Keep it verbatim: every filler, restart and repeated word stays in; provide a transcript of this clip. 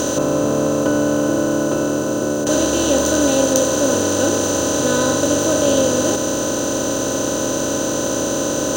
புளியப்பம் நேயர்களுக்கு வணக்கம். நான் புதுக்கோட்டையிலிருந்து